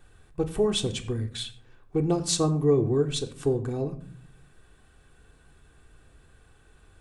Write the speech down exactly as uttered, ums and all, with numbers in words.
But for such brakes, would not some grow worse at full gallop?